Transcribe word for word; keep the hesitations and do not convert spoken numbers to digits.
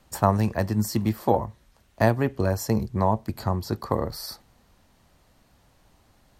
Something I didn't see before. Every blessing ignored becomes a curse.